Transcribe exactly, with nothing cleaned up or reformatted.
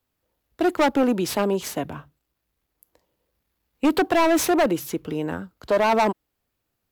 Prekvapili by samých seba. Je to práve sebadisciplína, ktorá vám